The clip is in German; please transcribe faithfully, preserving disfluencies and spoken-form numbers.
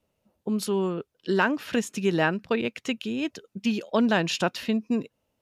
um so langfristige Lernprojekte geht, die online stattfinden,